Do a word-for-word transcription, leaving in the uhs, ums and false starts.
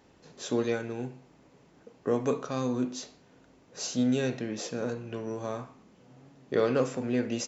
Soliano, Robet Carr Woods Senior and Theresa Noronha. You are not familiar with these